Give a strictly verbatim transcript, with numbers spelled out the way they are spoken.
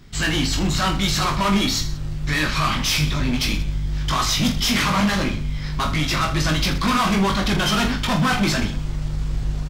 زنی سونسن بی سراپا نیست. بفهم چی داری میگی؟ تو از هیچی خبر نداری و بی جهت بزنی که گناهی مرتکب نشده تهمت میزنی.